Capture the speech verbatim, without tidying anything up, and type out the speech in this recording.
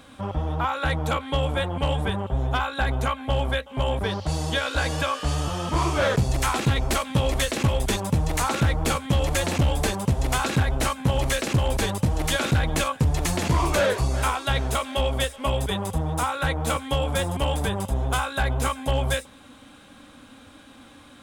I like to move it, move it. I like to move it, move it. You like to move it. I like to move it, move it. I like to move it, move it. I like to move it, move it. You like to move it. I like to move it, move it. I like to move it, move it. I like to move it.